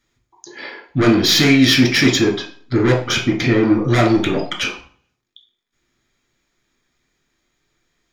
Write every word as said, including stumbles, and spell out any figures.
When the seas retreated, the rocks became landlocked.